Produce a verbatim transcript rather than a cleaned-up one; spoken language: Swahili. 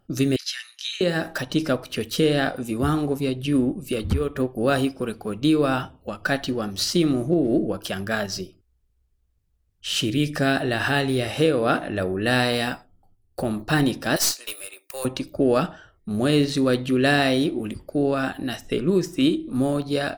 vimechangia katika kuchochea viwango vya juu vya joto kuwahi kurekodiwa wakati wa msimu huu wa kiangazi. Shirika la hali ya hewa la Ulaya Copernicus limeripoti kuwa mwezi wa Julai ulikuwa na theluthi moja